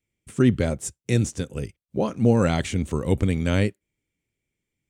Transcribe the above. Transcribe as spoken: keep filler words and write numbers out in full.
Free bets instantly. Want more action for opening night?